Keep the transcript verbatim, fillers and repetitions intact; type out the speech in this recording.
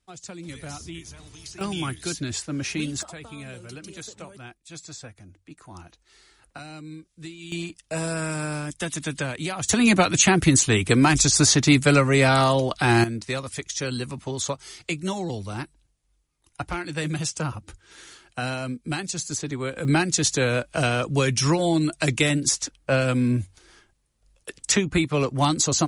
I was telling you about the... Oh, my goodness, the machine's taking over. Let me just stop that. Just a second. Be quiet. Um, the... Uh, da, da, da, da. Yeah, I was telling you about the Champions League and Manchester City, Villarreal, and the other fixture, Liverpool. So ignore all that. Apparently they messed up. Um, Manchester City were... Uh, Manchester uh, were drawn against um, two people at once or something.